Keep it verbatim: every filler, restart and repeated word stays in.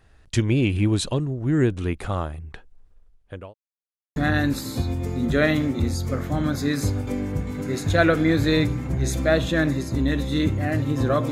To me, he was unweariedly kind. And all fans enjoying his performances, his cello music, his passion, his energy, and his rock